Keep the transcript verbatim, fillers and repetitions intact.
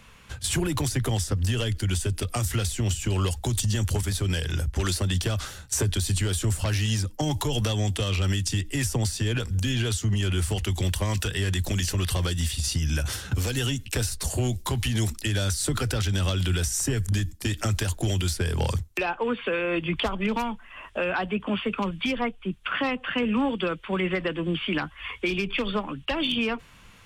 Sur les conséquences directes de cette inflation sur leur quotidien professionnel. Pour le syndicat, cette situation fragilise encore davantage un métier essentiel, déjà soumis à de fortes contraintes et à des conditions de travail difficiles. Valérie Castro-Campineau est la secrétaire générale de la C F D T Interco en Deux-Sèvres. La hausse euh, du carburant euh, a des conséquences directes et très très lourdes pour les aides à domicile. Et il est urgent d'agir